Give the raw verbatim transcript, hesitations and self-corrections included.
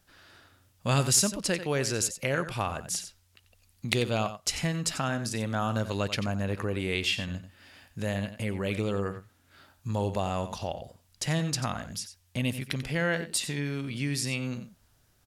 Well, the simple takeaway is this: AirPods give out ten times the amount of electromagnetic radiation than a regular mobile call. ten times. And if you compare it to using